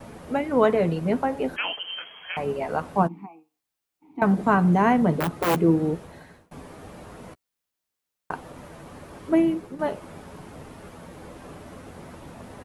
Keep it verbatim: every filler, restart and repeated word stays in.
ไม่รู้ว่าเดี๋ยวนี้ไม่ค่อยมีใครไทยอะละครไทยจำความได้เหมือนจะเคยดูไม่ไม่